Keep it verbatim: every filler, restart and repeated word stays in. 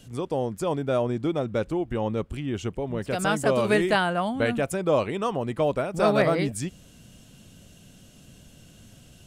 Nous autres, on, on, est dans, on est deux dans le bateau, puis on a pris, je sais pas moi, quatre cinq dorés. Tu commences à trouver le temps long. Ben, quatre cinq dorés. Non, mais on est contents. Ouais, en avant-midi.